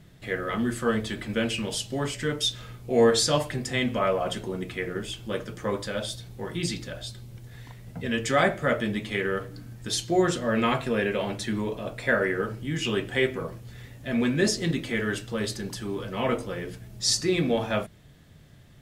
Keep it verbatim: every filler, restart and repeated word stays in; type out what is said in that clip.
I'm referring to conventional spore strips or self-contained biological indicators like the ProTest or EasyTest. In a dry prep indicator, the spores are inoculated onto a carrier, usually paper, and when this indicator is placed into an autoclave, steam will have